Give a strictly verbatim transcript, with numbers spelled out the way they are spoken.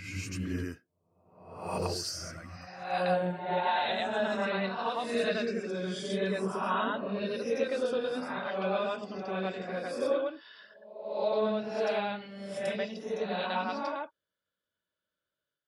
Spiel aussagen. Ähm, ja, erstmal mein Hauptziel natürlich diese Spiele zu fahren und mit des Tickets zu lösen, aber läuft noch die Qualifikation. Und ähm, wenn ich die in der Hand habe,